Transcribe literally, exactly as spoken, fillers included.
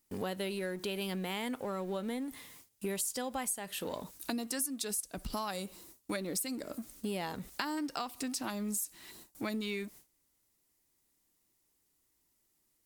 Whether you're dating a man or a woman, you're still bisexual. And it doesn't just apply when you're single. Yeah. And oftentimes when you